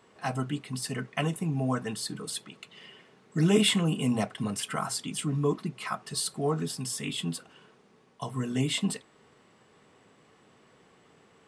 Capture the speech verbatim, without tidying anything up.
ever be considered anything more than pseudo-speak. Relationally inept monstrosities, remotely kept to score the sensations of relations